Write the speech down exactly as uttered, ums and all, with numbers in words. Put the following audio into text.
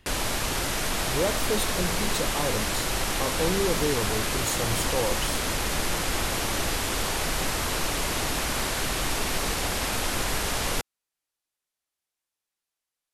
Breakfast and pizza items are only available in some stores.